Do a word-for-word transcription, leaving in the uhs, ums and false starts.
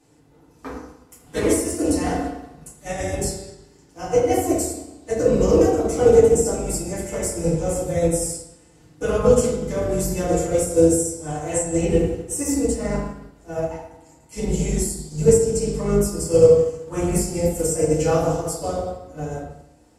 I guess System tab, and uh, at Netflix, at the moment, I'm trying to get things done using ftracing and buff events, but I will go and use the other tracers uh, as needed. System tab uh, can use U S D T probes, and so we're using it for, say, the Java hotspot. Uh,